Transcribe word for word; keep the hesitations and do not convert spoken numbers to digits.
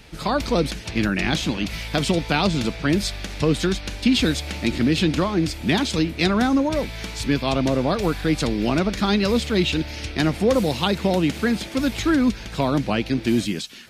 Car clubs internationally have sold thousands of prints, posters, t-shirts, and commissioned drawings nationally and around the world. Smith Automotive Artwork creates a one-of-a-kind illustration and affordable high-quality prints for the true car and bike enthusiast.